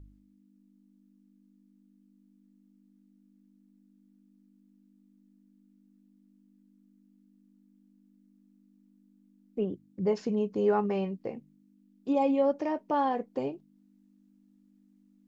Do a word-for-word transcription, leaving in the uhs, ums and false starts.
Sí, definitivamente. Y hay otra parte